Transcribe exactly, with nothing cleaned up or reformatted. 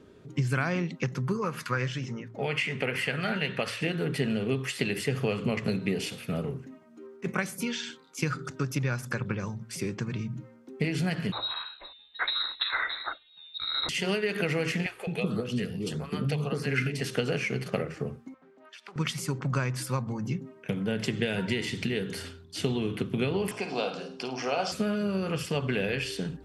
Израиль — это было в твоей жизни? Очень профессионально и последовательно выпустили всех возможных бесов наружу. Ты простишь тех, кто тебя оскорблял все это время? Я их знать не... Человека же очень легко говно сделать. Ему надо только разрешить и сказать, что это хорошо. Что больше всего пугает в свободе? Когда тебя десять лет целуют и по головке гладят, ты ужасно расслабляешься.